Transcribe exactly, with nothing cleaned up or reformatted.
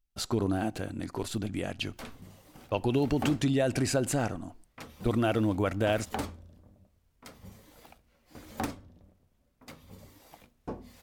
scoronata nel corso del viaggio. Poco dopo tutti gli altri s'alzarono, tornarono a guardarsi